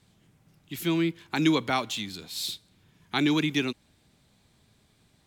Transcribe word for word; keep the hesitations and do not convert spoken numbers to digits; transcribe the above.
You feel me? I knew about Jesus. I knew what he did on